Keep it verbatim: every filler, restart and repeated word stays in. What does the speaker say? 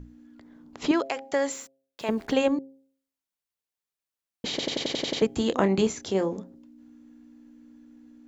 Few actors can claim on this scale.